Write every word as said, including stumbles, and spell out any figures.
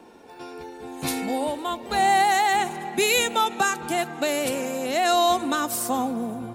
Mo mọ̀ pé bí mo bá ké pé ó máa fọ̀hún.